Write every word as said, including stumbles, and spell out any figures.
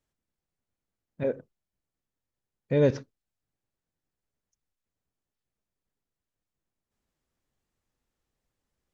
E- Evet,